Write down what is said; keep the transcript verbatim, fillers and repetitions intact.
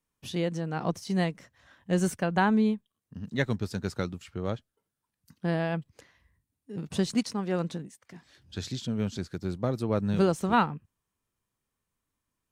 przyjedzie na odcinek ze Skaldami. Jaką piosenkę Skaldów śpiewasz? E, Prześliczną wiolonczelistkę. Prześliczną wiolonczelistkę, to jest bardzo ładny... Wylosowałam.